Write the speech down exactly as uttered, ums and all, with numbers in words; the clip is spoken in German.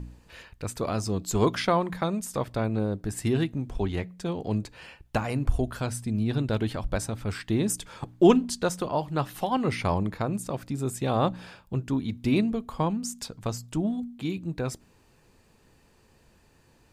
Dass du also zurückschauen kannst auf deine bisherigen Projekte und dein Prokrastinieren dadurch auch besser verstehst und dass du auch nach vorne schauen kannst auf dieses Jahr und du Ideen bekommst, was du gegen das